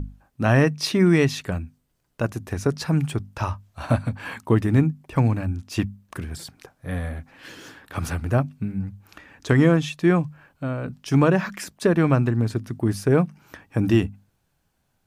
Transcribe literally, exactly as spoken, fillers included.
나의 치유의 시간, 따뜻해서 참 좋다. 골디는 평온한 집, 그러셨습니다. 예, 감사합니다. 음, 정혜연 씨도요, 어, 주말에 학습 자료 만들면서 듣고 있어요. 현디,